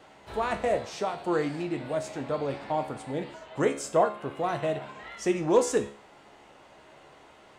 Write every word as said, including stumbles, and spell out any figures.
Flathead shot for a needed Western double A conference win. Great start for Flathead. Sadie Wilson